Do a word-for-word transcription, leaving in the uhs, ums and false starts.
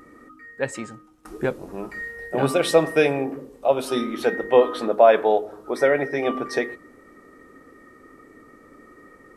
this season. Yep. Mm-hmm. And yeah. was there something, obviously you said the books and the Bible, was there anything in particular